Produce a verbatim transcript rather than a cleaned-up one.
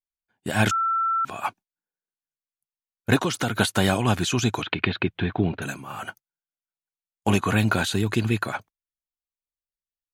ja ärsyttävää. Rikostarkastaja Olavi Susikoski keskittyi kuuntelemaan. Oliko renkaissa jokin vika?